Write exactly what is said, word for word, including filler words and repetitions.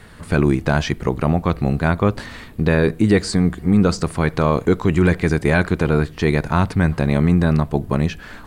felújítási programokat, munkákat, de igyekszünk mindazt a fajta ökogyülekezeti elkötelezettséget átmenteni a mindennapokban is,